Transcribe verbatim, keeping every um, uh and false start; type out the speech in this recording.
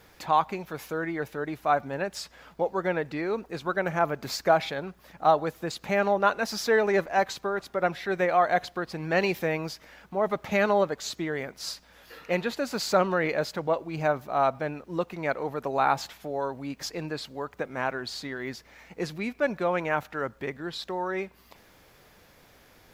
talking for thirty or thirty-five minutes, what we're going to do is we're going to have a discussion uh, with this panel, not necessarily of experts, but I'm sure they are experts in many things, more of a panel of experience. And just as a summary as to what we have uh, been looking at over the last four weeks in this Work That Matters series, is we've been going after a bigger story